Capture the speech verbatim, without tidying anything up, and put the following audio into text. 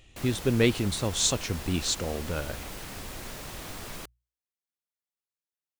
He's been making himself such a beast all day.